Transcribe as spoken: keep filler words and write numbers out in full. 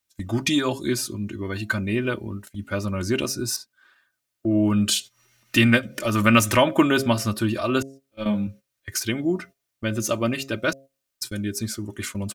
wie gut die auch ist und über welche Kanäle und wie personalisiert das ist. Und den, also wenn das ein Traumkunde ist, macht es natürlich alles ähm, extrem gut. Wenn es jetzt aber nicht der Beste ist, wenn die jetzt nicht so wirklich von uns